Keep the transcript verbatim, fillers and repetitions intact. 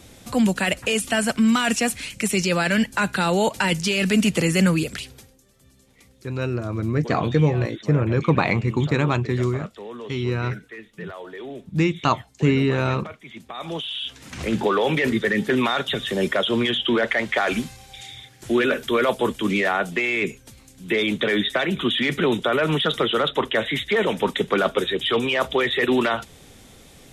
convocar estas marchas que se llevaron a cabo ayer veintitrés de noviembre. Cho nên là mình mới chọn cái môn này, chứ còn nếu có bạn thì cũng chơi đá banh cho vui á. Thì uh, đi tập thì uh... en Colombia en diferentes marchas, en el caso mío estuve acá en Cali, tuve la, tuve la oportunidad de de entrevistar inclusive y preguntarle a muchas personas por qué asistieron, porque pues la percepción mía puede ser una